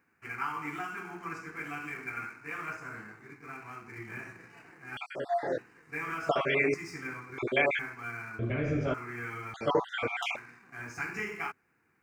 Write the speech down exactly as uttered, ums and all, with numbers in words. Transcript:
நான் எல்லாத்தையும் மூக்கொலை ஸ்டெப் எல்லாத்துலயும் இருக்கிறேன். தேவராஜ் சார் இருக்கிறாங்களான்னு தெரியல. தேவராஜ் சார் என்சிசில வந்து கணேசன் சாருடைய சஞ்சய்கா